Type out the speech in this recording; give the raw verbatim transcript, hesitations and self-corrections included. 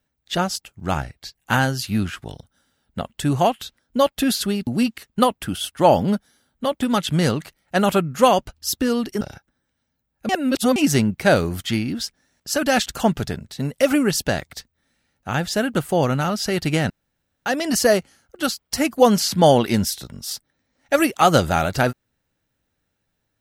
Just right, as usual. Not too hot, not too sweet, weak, not too strong, not too much milk, and not a drop spilled in there. An amazing cove, Jeeves. So dashed competent in every respect. I've said it before, and I'll say it again. I mean to say, just take one small instance. Every other valet I've